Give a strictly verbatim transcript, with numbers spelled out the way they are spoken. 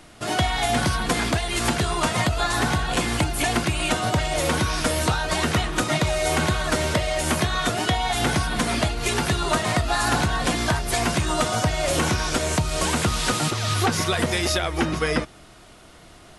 It's like deja vu, baby.